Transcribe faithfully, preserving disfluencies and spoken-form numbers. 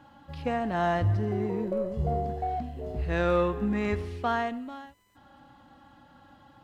can I do? Help me find my